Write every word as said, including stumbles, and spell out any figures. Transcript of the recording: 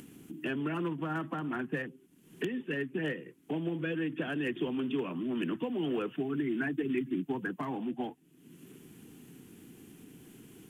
Emrano Papa, I said, it's a common better Chinese woman, you are woman, common way for the United Nations for the power.